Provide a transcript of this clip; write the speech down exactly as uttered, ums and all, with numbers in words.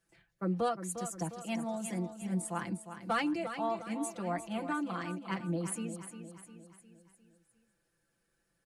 From books to stuffed animals and, and slime. Find it all in store and online at Macy's.